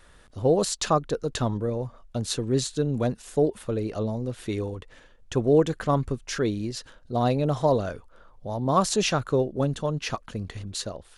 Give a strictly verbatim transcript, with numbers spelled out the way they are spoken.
The horse tugged at the tumbril, and Sir Risdon went thoughtfully along the field toward a clump of trees lying in a hollow, while Master Shackle went on chuckling to himself.